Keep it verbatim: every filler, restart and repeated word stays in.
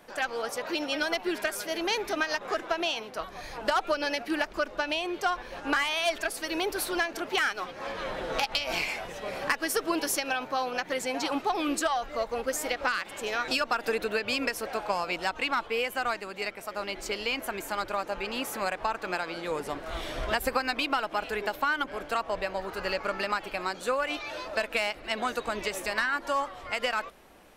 Travoce, quindi non è più il trasferimento ma l'accorpamento, dopo non è più l'accorpamento ma è il trasferimento su un altro piano. E, e, a questo punto sembra un po' una presa in giro, un po' un gioco con questi reparti, no? Io ho partorito due bimbe sotto Covid, la prima a Pesaro e devo dire che è stata un'eccellenza, mi sono trovata benissimo, il reparto è meraviglioso. La seconda bimba l'ho partorita a Fano, purtroppo abbiamo avuto delle problematiche maggiori perché è molto congestionato ed era